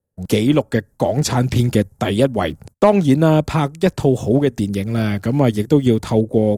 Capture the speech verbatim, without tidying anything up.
紀錄嘅港產片嘅第一位。當然啦，拍一套好嘅電影啦，咁啊亦都要透過